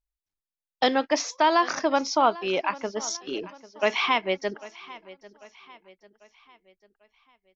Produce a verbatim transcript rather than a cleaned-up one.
Yn ogystal â chyfansoddi ac addysgu, roedd hefyd yn